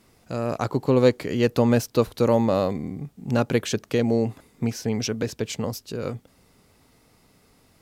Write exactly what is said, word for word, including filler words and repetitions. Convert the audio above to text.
Akokoľvek je to mesto, v ktorom napriek všetkému myslím, že bezpečnosť